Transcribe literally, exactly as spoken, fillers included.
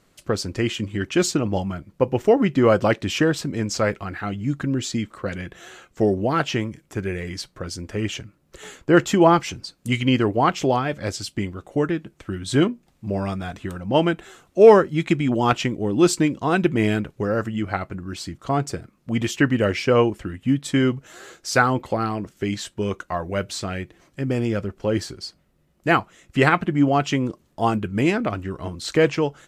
presentation here just in a moment, but before we do, I'd like to share some insight on how you can receive credit for watching today's presentation. There are two options. You can either watch live as it's being recorded through Zoom, more on that here in a moment, or you could be watching or listening on demand wherever you happen to receive content. We distribute our show through YouTube, SoundCloud, Facebook, our website, and many other places. Now, if you happen to be watching on demand on your own schedule,